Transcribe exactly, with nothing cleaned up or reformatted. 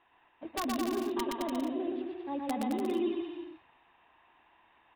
I study English. I study English.